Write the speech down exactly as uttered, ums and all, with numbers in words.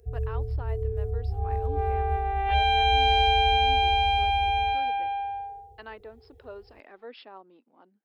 But outside the members of my own family, I have never met a human being who had even heard of it, and I don't suppose I ever shall meet one.